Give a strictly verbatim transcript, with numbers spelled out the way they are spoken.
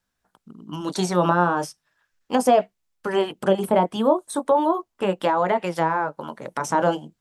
muchísimo más, no sé, pro- proliferativo, supongo, que, que ahora que ya como que pasaron